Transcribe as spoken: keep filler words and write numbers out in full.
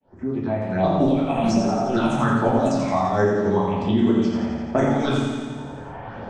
really tight now. Oh, that's hardcore. That's hardcore. Can you put this like with